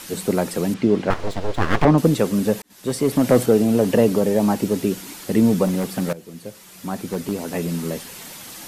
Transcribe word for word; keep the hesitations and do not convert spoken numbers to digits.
जस्तो लाग्छ भने त्यो राख्न सक्नुहुन्छ, हटाउन पनि सक्नुहुन्छ। जस्तै यसमा टच गरिदिनुलाई ड्र्याग गरेर माथिपट्टि रिमुभ भन्ने अप्सन रहेको हुन्छ, माथिपट्टि हटाइदिनुलाई